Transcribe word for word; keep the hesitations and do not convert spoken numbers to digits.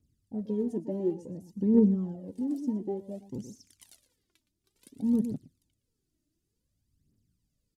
Okay, these are bags, and it's very hard. I've never seen a bag like this. Look.